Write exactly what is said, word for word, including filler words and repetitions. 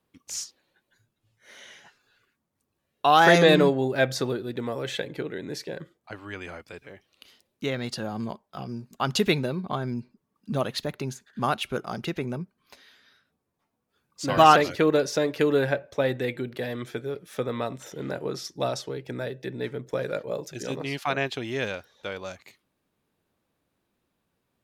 Fremantle will absolutely demolish St Kilda in this game. I really hope they do. Yeah, me too. I'm not. I'm. I'm tipping them. I'm not expecting much, but I'm tipping them. Sorry, but St Kilda. St Kilda had played their good game for the for the month, and that was last week, and they didn't even play that well. To it's be honest, it's a new financial year, though. Like,